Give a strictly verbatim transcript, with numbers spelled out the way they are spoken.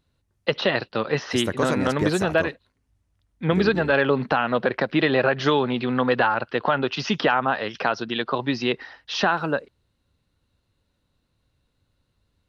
E certo, eh sì, Questa cosa non, mi ha non- non bisogna spiazzato, andare, non devo bisogna dire. andare lontano per capire le ragioni di un nome d'arte. Quando ci si chiama, è il caso di Le Corbusier, Charles